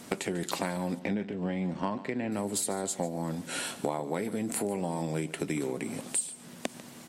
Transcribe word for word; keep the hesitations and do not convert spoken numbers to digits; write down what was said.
military clown entered the ring honking an oversized horn while waving forlornly to the audience.